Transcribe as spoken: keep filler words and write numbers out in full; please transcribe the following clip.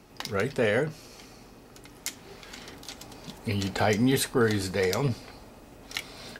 right there. And you tighten your screws down.